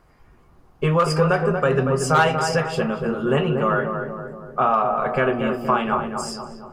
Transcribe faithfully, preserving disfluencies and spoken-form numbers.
It was conducted by the Mosaic section of the Leningrad uh, Academy of Fine Arts.